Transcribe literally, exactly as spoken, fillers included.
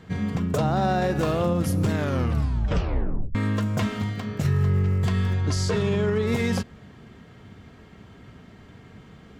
by those men. A series